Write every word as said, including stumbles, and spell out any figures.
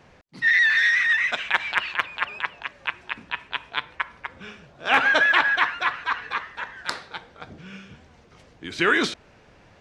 You serious?